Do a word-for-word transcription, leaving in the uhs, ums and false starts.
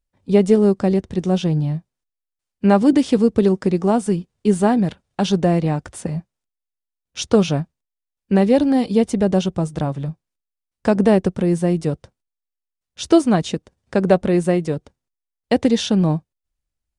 Я делаю Колет предложение. На выдохе выпалил кореглазый и замер, ожидая реакции. Что же? Наверное, я тебя даже поздравлю. Когда это произойдет? Что значит, когда произойдет? Это решено.